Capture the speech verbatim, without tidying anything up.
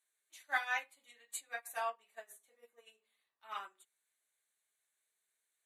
try to do the two X L because typically um,